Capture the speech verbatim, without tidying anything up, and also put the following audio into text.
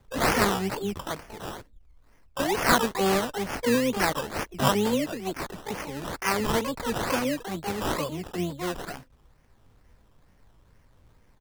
sound intelligence. These are the air and steam levels, by means of which the fishes are ready to send or do things in the water.